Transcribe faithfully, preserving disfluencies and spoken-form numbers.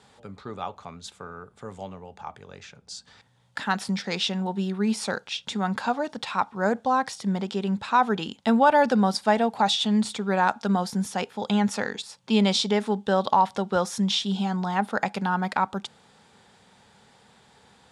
improve outcomes for, for vulnerable populations. Concentration will be researched to uncover the top roadblocks to mitigating poverty and what are the most vital questions to root out the most insightful answers. The initiative will build off the Wilson Sheehan Lab for Economic Opportunity